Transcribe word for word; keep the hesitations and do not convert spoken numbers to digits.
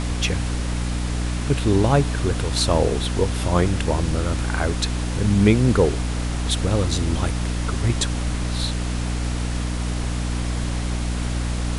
nature. But like little souls will find one another out and mingle, as well as like great ones.